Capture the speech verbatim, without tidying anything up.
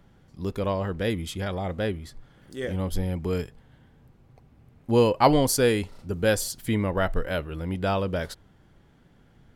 look at all her babies. She had a lot of babies. Yeah. You know what I'm saying? But, well, I won't say the best female rapper ever. Let me dial it back.